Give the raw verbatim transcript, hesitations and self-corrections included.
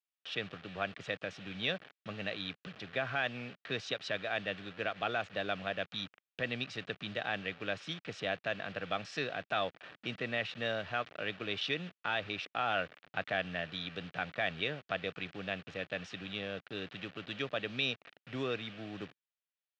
Pertubuhan Kesihatan Sedunia mengenai pencegahan, kesiapsiagaan dan juga gerak balas dalam menghadapi pandemik serta pindaan regulasi kesihatan antarabangsa atau International Health Regulation I H R akan dibentangkan ya pada Perhimpunan Kesihatan Sedunia ke tujuh puluh tujuh pada Mei dua ribu dua puluh.